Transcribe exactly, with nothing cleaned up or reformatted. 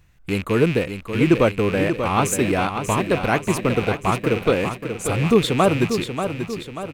என் குழந்தை ஈடுபாட்டோட ஆசையா பாட்ட பிராக்டிஸ் பண்றத பாக்குறப்ப சந்தோஷமா இருந்துச்சு.